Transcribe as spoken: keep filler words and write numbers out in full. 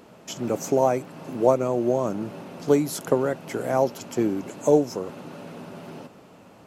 To Flight one oh one, please correct your altitude. Over.